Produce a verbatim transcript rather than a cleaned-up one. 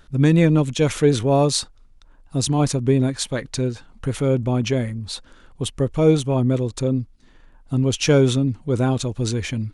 The minion of Jeffreys was, as might have been expected, preferred by James, was proposed by Middleton, and was chosen without opposition.